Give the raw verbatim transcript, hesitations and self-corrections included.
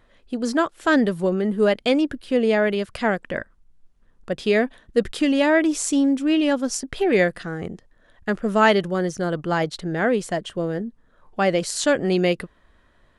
He was not fond of women who had any peculiarity of character. But here the peculiarity seemed really of a superior kind, and provided one is not obliged to marry such women, why they certainly make